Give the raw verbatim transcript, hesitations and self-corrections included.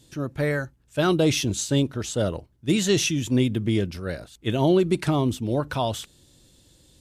repair, foundations sink or settle. These issues need to be addressed. It only becomes more costly